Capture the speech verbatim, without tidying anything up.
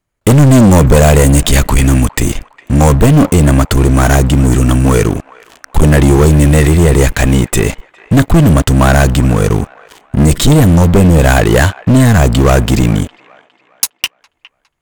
Ino ni ng'ombe raria nyeki hakuhi na muti. Ng'ombe ino ina maturi ma rangi mwiru na mweru. Kwina riũa inene riria riakanite na kwina matu ma rangi mweru. Nyeki ya ng'ombe ino iraria ni ya rangi wa girini.